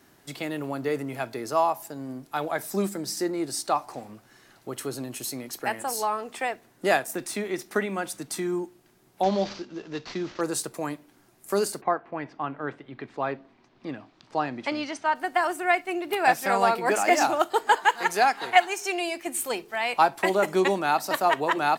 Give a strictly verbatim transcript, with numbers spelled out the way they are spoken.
You can't in one day, then you have days off. And I, I flew from Sydney to Stockholm, which was an interesting experience. That's a long trip. Yeah, it's the two. It's pretty much the two, almost the, the two furthest point, furthest apart points on Earth that you could fly, you know, fly in between. And you just thought that that was the right thing to do that after a long like a work good, schedule. Yeah, exactly. At least you knew you could sleep, right? I pulled up Google Maps. I thought, what map